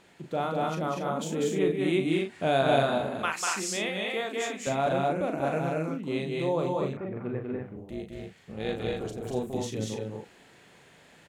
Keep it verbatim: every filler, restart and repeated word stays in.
tutta diciamo, una serie di eh, massime che è riuscita a recuperare raccogliendo i delle fonti. Queste fonti siano